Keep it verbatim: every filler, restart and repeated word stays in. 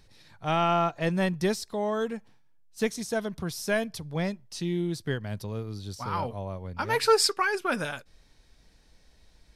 Uh, and then Discord, sixty-seven percent went to Spirit Mantle. It was just wow. uh, all out win. I'm yeah. actually surprised by that.